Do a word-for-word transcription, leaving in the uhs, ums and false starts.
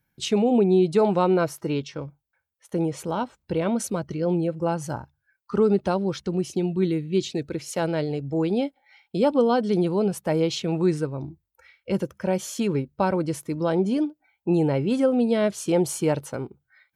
Почему мы не идем вам навстречу?» Станислав прямо смотрел мне в глаза. Кроме того, что мы с ним были в вечной профессиональной бойне, я была для него настоящим вызовом. Этот красивый, породистый блондин ненавидел меня всем сердцем.